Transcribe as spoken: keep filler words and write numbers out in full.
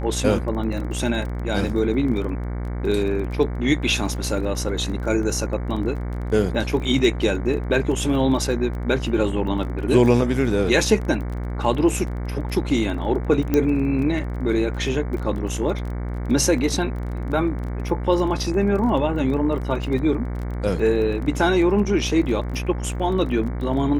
Osimhen evet. falan yani bu sene yani evet. böyle bilmiyorum. Ee, çok büyük bir şans mesela Galatasaray için. Icardi de sakatlandı. Evet. Yani çok iyi denk geldi. Belki Osimhen olmasaydı belki biraz zorlanabilirdi. Zorlanabilirdi evet. Gerçekten kadrosu çok çok iyi yani. Avrupa liglerine böyle yakışacak bir kadrosu var. Mesela geçen ben çok fazla maç izlemiyorum ama bazen yorumları takip ediyorum. Evet. Ee, bir tane yorumcu şey diyor altmış dokuz puanla diyor zamanında